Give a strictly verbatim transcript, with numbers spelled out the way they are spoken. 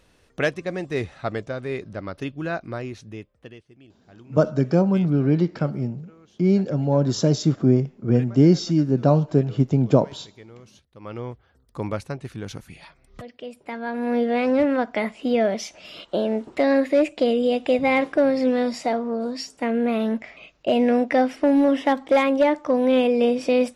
Prácticamente a metade da matrícula, máis de trece mil alumnos. But the government will really come in in a more decisive way when they see the downturn hitting jobs. Tómano con bastante filosofía. Porque estaba moi ben en vacacións, entonces quería quedar con os meus avós tamén, e nunca fomos á playa con eles.